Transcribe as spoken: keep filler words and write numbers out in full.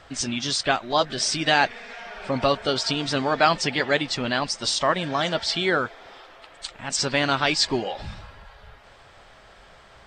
And you just got love to see that from both those teams. And we're about to get ready to announce the starting lineups here at Savannah High School.